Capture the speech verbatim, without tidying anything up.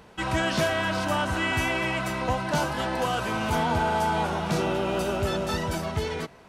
Que j'ai choisi aux quatre coins du monde.